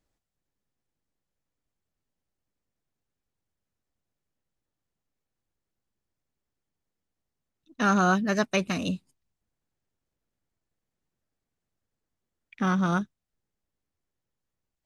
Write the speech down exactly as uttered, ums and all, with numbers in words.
อ่าฮะเราจะไปไหนอ่าฮะ